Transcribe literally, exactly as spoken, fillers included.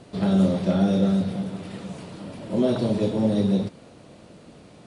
سبحانه وتعالى: وما تنفقون إلا